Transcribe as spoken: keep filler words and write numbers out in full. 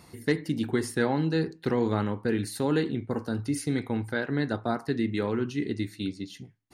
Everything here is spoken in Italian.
Gli effetti di queste onde trovano per il Sole importantissime conferme da parte dei biologi e dei fisici.